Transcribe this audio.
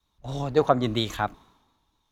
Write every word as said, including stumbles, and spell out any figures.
โอ้ ด้วยความยินดีครับ